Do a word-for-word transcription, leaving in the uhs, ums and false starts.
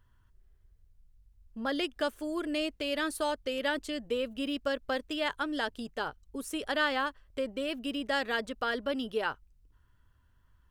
मलिक कफूर ने तेरां सौ तेरां च देवगिरी पर परतियै हमला कीता, उस्सी हराया ते देवगिरी दा राज्यपाल बनी गेआ।